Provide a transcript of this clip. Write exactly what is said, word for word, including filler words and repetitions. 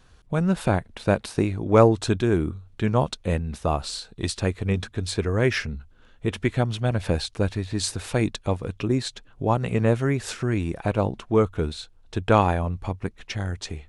When the fact that the well-to-do do not end thus is taken into consideration, it becomes manifest that it is the fate of at least one in every three adult workers to die on public charity.